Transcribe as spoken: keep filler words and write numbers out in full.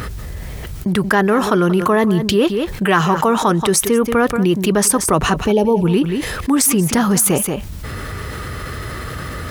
দোকানৰ সলনি কৰা নীতিয়ে গ্ৰাহকৰ সন্তুষ্টিৰ ওপৰত নেতিবাচক প্ৰভাৱ পেলাব বুলি মোৰ চিন্তা হৈছে।